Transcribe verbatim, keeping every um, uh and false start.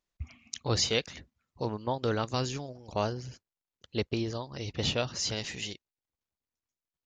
Au siècle, au moment de l'invasion hongroise, les paysans et pêcheurs s'y réfugient.